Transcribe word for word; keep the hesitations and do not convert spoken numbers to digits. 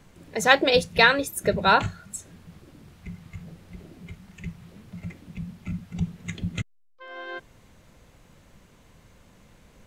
Es hat mir echt gar nichts gebracht.